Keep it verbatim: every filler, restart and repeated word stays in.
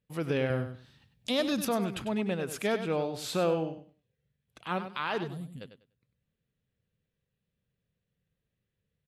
over there, and it's on a twenty-minute schedule, so I, I like it.